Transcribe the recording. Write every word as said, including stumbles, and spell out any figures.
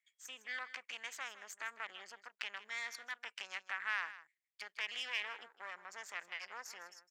Si lo que tienes ahí no es tan valioso, ¿por qué no me das una pequeña tajada? Yo te libero y podemos hacer negocios.